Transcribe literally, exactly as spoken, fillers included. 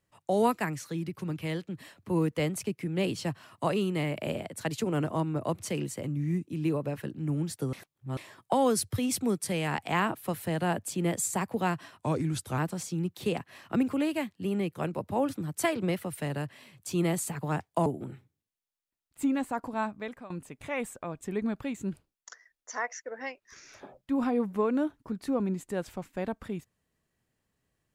overgangsrite, kunne man kalde den, på danske gymnasier, og en af, af traditionerne om optagelse af nye elever, i hvert fald nogle steder. Årets prismodtager er forfatter Tina Sakura og illustrator Signe Kjær. Og min kollega Lene Grønborg Poulsen har talt med forfatter Tina Sakura og Tina Sakura, velkommen til Kreds, og tillykke med prisen. Tak skal du have. Du har jo vundet Kulturministeriets forfatterpris.